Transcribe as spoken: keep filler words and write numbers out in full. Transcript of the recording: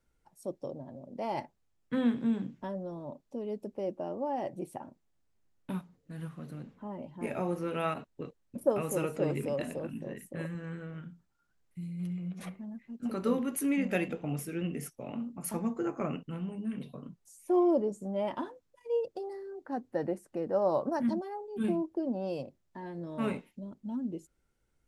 外なので、うんうん。あのトイレットペーパーは持参。あ、なるほど。で、はいはい。青空、そう青空トイそうそうレみたいなそうそう感じで。うーそうそう。ん。へえ。なかなかなんか動ちょっと、物見れたりとうん、かもするんですか？あ、砂あ、漠だから何もいないのかな。そうですね。あんまりいなかったですけど、まあ、うん。たまにはい。遠くに、あの、はい。な、なんです。